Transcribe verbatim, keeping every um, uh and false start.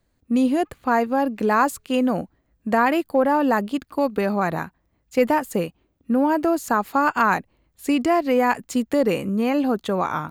ᱱᱤᱦᱟᱹᱛ fibre glass ᱠᱮᱱᱳ ᱫᱟᱲᱮ ᱠᱚᱨᱟᱣ ᱞᱟᱹᱜᱤᱫ ᱠᱚ ᱵᱮᱣᱦᱟᱨᱟ, ᱪᱮᱫᱟᱜ ᱥᱮ ᱱᱚᱣᱟ ᱫᱚ ᱥᱟᱯᱷᱟ ᱟᱨ ᱥᱤᱰᱟᱨ ᱨᱮᱭᱟᱜ ᱪᱤᱛᱟᱹᱨᱮ ᱧᱮᱞ ᱦᱚᱪᱚᱣᱟᱜᱼᱟ ᱾